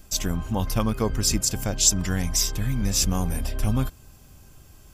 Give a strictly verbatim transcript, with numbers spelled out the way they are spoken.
While Tomoko proceeds to fetch some drinks. During this moment, Tomoko